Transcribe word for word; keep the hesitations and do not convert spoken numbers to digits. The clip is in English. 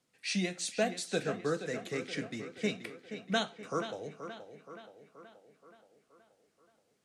She expects that her birthday cake should be pink, not purple.